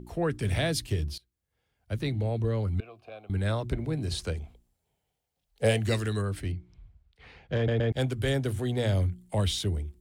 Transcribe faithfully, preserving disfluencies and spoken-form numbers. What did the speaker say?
court that has kids, I think Marlboro and Middletown and Manalapan win this thing. And Governor Murphy and, and, and the Band of Renown are suing.